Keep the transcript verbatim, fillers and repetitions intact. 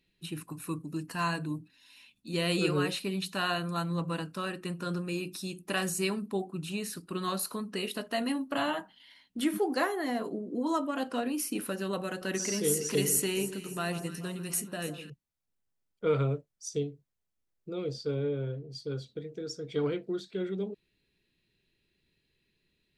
científico que foi publicado. E aí eu Uhum. acho que a gente está lá no laboratório tentando meio que trazer um pouco disso para o nosso contexto, até mesmo para divulgar, né, o, o laboratório em si, fazer o laboratório Sim, crescer, sim. crescer e tudo mais dentro da universidade. Aham, sim. Não, isso é, isso é super interessante. É um recurso que ajuda muito.